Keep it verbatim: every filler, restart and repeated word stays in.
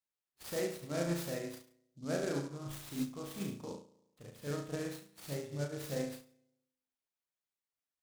seis nueve seis, nueve uno cinco cinco, tres cero tres, seis nueve seis.